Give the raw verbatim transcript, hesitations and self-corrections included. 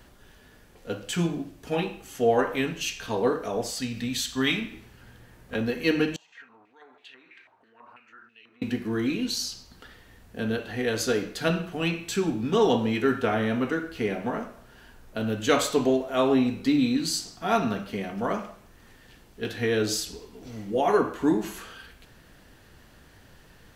a two point four inch color L C D screen, and the image can rotate one hundred eighty degrees, and it has a ten point two millimeter diameter camera and adjustable L E Ds on the camera. It has waterproof